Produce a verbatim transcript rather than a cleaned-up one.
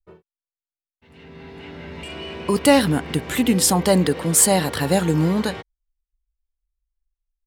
Au terme de plus d'une centaine de concerts à travers le monde,